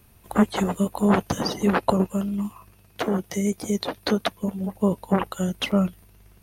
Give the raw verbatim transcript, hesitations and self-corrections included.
ko kivuga ko ubutasi bukorwa n'utudege duto two mu bwoko bwa drone